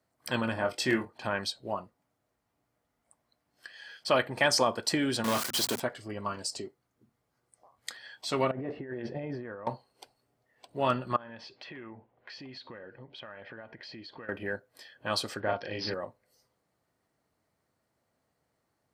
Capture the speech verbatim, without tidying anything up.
I'm going to have two times one. So I can cancel out the twos and I'm left with just effectively a minus two. So what I get here is a zero, one minus two xi squared. Oops, sorry, I forgot the xi squared here. I also forgot the a zero.